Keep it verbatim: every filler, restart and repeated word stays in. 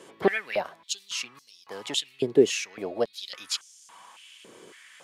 他认为啊，遵循美德就是面对所有问题的一切。